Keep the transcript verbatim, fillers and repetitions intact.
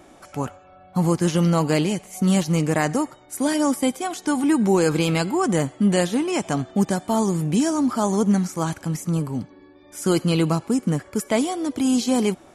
Кпор. Вот уже много лет снежный городок славился тем, что в любое время года, даже летом, утопал в белом холодном сладком снегу. Сотни любопытных постоянно приезжали